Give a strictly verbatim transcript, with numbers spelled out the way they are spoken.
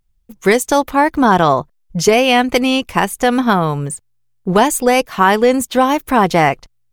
Bristol Park Model, J. Anthony Custom Homes, Westlake Highlands Drive Project,